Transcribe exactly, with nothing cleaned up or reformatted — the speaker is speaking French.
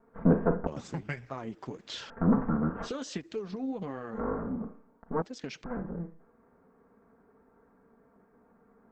Ah, écoute. Ça, c'est toujours un... Comment est-ce que je peux dire?